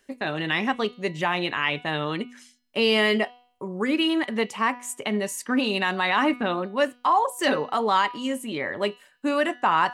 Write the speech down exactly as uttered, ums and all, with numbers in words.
phone, and I have like the giant iPhone, and reading the text and the screen on my iPhone was also a lot easier. Like, who would have thought